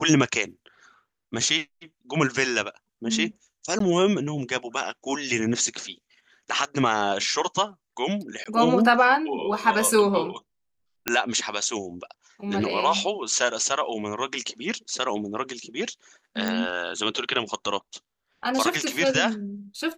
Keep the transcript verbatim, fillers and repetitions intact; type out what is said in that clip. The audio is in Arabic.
كل مكان. ماشي، جم الفيلا بقى. ماشي. مم. فالمهم انهم جابوا بقى كل اللي نفسك فيه، لحد ما الشرطه جم جم لحقوهم. طبعا وحبسوهم. و... لا مش حبسوهم بقى، امال لانه ايه؟ راحوا سر- سرقوا من راجل كبير، سرقوا من راجل كبير. مم. آه زي ما تقول كده مخدرات. انا فالراجل شفت الكبير ده. فيلم شفت